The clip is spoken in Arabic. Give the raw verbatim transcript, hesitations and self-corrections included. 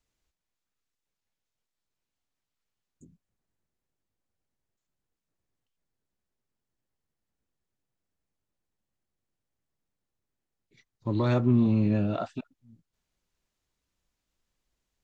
والله يا ابني، افلام